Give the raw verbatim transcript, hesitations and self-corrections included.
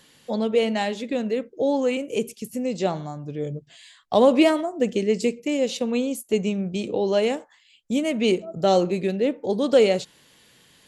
Ona bir enerji gönderip o olayın etkisini canlandırıyorum. Ama bir yandan da gelecekte yaşamayı istediğim bir olaya yine bir dalga gönderip onu da yaş